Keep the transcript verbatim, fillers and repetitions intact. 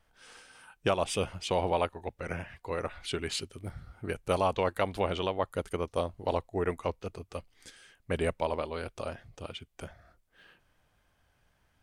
jalassa sohvalla koko perhe, koira sylissä tätä viettää laatuaikaa, mutta voihan se olla vaikka, että katsotaan valokuidun kautta tota mediapalveluja tai, tai sitten